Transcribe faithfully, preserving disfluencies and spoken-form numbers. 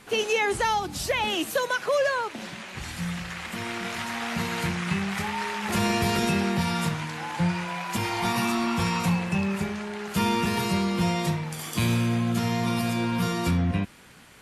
eighteen years old, Shay Sumakulub.